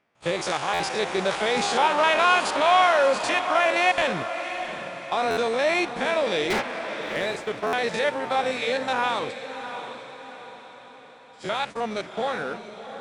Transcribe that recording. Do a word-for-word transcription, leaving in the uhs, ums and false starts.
Takes a high stick in the face, shot right on, score! It was tipped right in on a delayed penalty, and it surprised everybody in the house. Shot from the corner.